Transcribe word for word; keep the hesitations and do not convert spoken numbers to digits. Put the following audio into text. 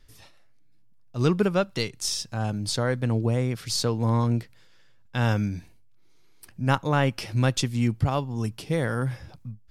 A little bit of updates. Um, sorry I've been away for so long. Um, not like much of you probably care,